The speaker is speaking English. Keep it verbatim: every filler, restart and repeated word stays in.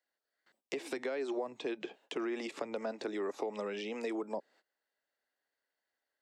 if the guys wanted to really fundamentally reform the regime, they would not